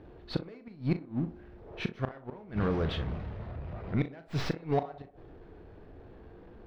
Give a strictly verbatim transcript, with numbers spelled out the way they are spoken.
So maybe you should try Roman religion. I mean, that's the same logic